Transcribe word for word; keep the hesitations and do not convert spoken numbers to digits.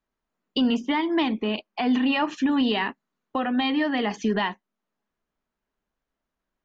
Inicialmente el río fluía por medio de la ciudad.